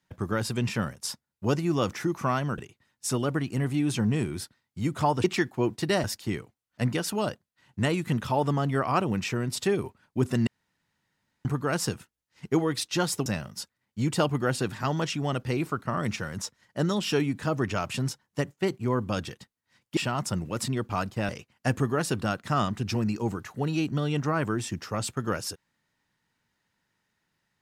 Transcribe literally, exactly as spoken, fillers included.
Progressive Insurance. Whether you love true crime or celebrity interviews or news, you call the Get Your Quote Today S Q. And guess what? Now you can call them on your auto insurance too with the Progressive. It works just the way it sounds. You tell Progressive how much you want to pay for car insurance, and they'll show you coverage options that fit your budget. Get shots on what's in your podcast at Progressive dot com to join the over twenty-eight million drivers who trust Progressive.